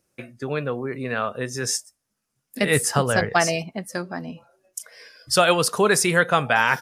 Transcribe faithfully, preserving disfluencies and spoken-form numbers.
doing the weird, you know, it's just, it's, it's hilarious. It's so funny. It's so funny. So it was cool to see her come back.